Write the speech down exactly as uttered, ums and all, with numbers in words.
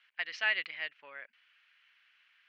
I decided to head for it.